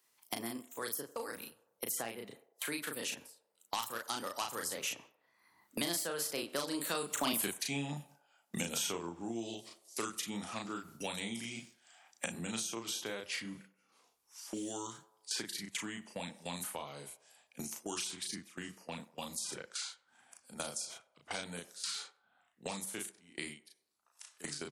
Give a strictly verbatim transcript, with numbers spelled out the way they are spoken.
And then for its authority, it cited three provisions author, under authorization. Minnesota State Building Code twenty fifteen, Minnesota Rule thirteen hundred dash one eighty, and Minnesota Statute four sixty-three point one five and four sixty-three point one six. And that's Appendix one fifty-eight, Exhibit